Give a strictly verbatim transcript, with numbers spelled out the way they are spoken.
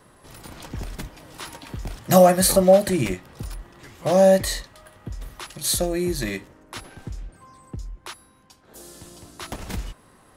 No, I missed the multi. What? It's so easy.